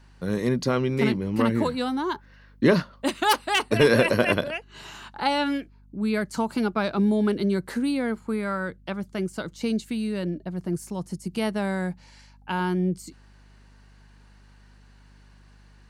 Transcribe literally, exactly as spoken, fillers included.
Uh, anytime you need I, me, I'm right here. Can I quote you on that? Yeah. um, we are talking about a moment in your career where everything sort of changed for you and everything slotted together, and